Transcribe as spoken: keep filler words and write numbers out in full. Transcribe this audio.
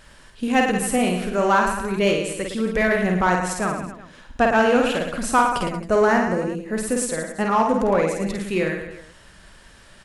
He had been saying for the last three days that he would bury him by the stone, but Alyosha, Krasotkin, the landlady, her sister, and all the boys interfered.